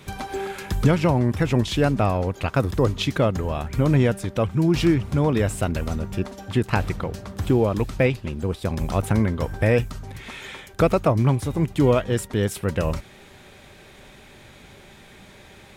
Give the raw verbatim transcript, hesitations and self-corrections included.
nhớ rằng theo dòng xiên đào trả các tuần chỉ có đùa nó này chỉ tao nuôi chứ nó là sản đạiวันอาทิตย์chứ thà thì cổ chua lúc bé liền đồ dòng ở sáng nâng cổ bé có tất tỏm lòng sẽต้องchuaเอส บี เอส Radio